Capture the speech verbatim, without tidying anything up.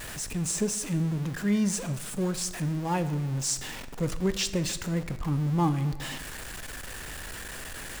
This consists in the degrees of force and liveliness with which they strike upon the mind.